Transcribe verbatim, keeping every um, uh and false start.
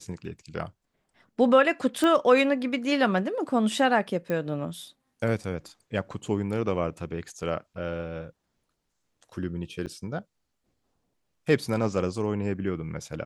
kesinlikle etkiliyor. Bu böyle kutu oyunu gibi değil ama değil mi? Konuşarak yapıyordunuz. Evet evet. Ya kutu oyunları da var tabii ekstra e, kulübün içerisinde. Hepsinden azar azar oynayabiliyordum mesela.